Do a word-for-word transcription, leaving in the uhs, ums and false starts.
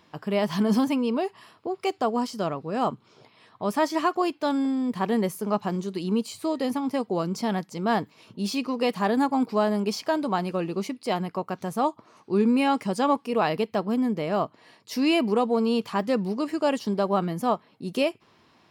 그래야 다른 선생님을 뽑겠다고 하시더라고요. 어, 사실 하고 있던 다른 레슨과 반주도 이미 취소된 상태였고 원치 않았지만 이 시국에 다른 학원 구하는 게 시간도 많이 걸리고 쉽지 않을 것 같아서 울며 겨자 먹기로 알겠다고 했는데요. 주위에 물어보니 다들 무급 휴가를 준다고 하면서 이게